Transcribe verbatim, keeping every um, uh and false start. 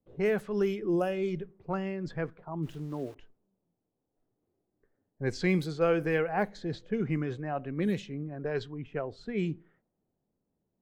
carefully laid plans have come to naught. And it seems as though their access to him is now diminishing, and as we shall see,